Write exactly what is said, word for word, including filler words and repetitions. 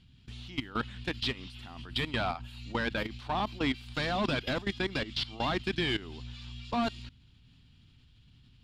here to Jamestown, Virginia, where they promptly failed at everything they tried to do. But